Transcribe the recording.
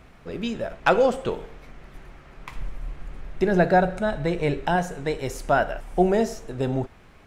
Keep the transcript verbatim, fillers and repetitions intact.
de vida. Agosto. Tienes la carta del As de Espada. Un mes de mucho